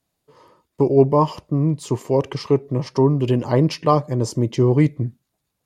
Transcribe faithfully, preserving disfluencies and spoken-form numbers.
Beobachten zu fortgeschrittener Stunde den Einschlag eines Meteoriten.